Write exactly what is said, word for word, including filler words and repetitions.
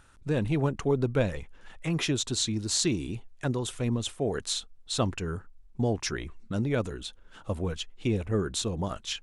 Then he went toward the bay, anxious to see the sea and those famous forts, Sumter, Moultrie, and the others, of which he had heard so much.